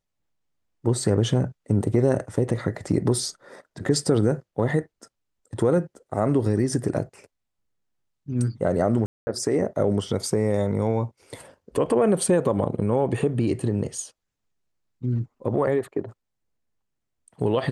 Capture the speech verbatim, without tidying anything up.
بص يا باشا، انت كده فايتك حاجات كتير. بص، ديكستر ده واحد اتولد عنده غريزة القتل. مم. يعني عنده مشكلة نفسية او مش نفسية، يعني هو تعتبر نفسية طبعا، ان هو بيحب يقتل الناس. مم. وابوه عرف كده ولاحظ